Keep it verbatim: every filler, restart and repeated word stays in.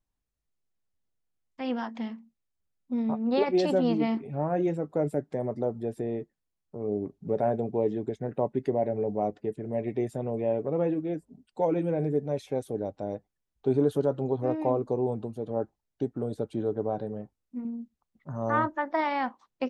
सही बात है। हाँ हम्म, ये मतलब ये अच्छी सब चीज है। ये, हाँ ये सब कर सकते हैं मतलब जैसे अ, बताएं तुमको एजुकेशनल टॉपिक के बारे में हम लोग बात किए, फिर मेडिटेशन हो गया, मतलब एजुकेशन कॉलेज में रहने से इतना स्ट्रेस हो जाता है, तो इसलिए सोचा तुमको थोड़ा हम्म। कॉल करूँ तुमसे थोड़ा टिप लूँ इस सब चीज़ों के बारे में। हम्म। हाँ हाँ। पता है।